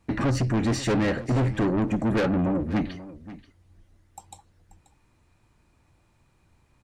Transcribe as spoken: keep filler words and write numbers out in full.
les principaux gestionnaires électoraux du gouvernement Whig.